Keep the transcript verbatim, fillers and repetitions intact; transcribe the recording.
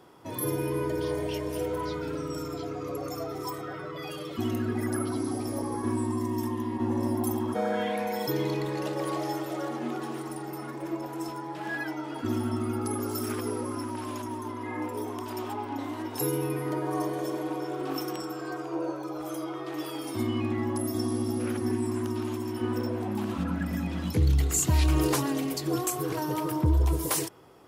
Someone to hold.